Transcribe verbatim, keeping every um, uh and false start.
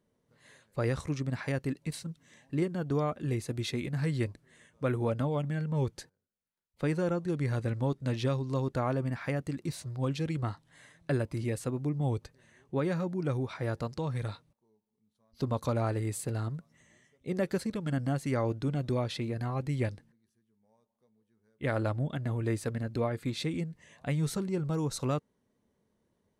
فيخرج من حياة الإثم، لأن الدعاء ليس بشيء هين، بل هو نوع من الموت. فإذا رضي بهذا الموت نجاه الله تعالى من حياة الإثم والجريمة التي هي سبب الموت، ويهب له حياة طاهرة. ثم قال عليه السلام: إن كثير من الناس يعدون الدعاء شيئا عاديا. اعلموا أنه ليس من الدعاء في شيء أن يصلي المرء صلاة